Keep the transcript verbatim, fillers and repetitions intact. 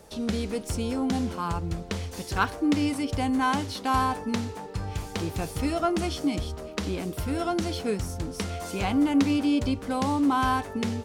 die Beziehungen haben, betrachten die sich denn als Staaten? Die verführen sich nicht, die entführen sich höchstens, sie ändern wie die Diplomaten.